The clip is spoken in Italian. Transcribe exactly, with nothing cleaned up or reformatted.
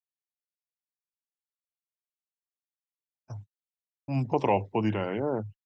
Un po' troppo direi, eh.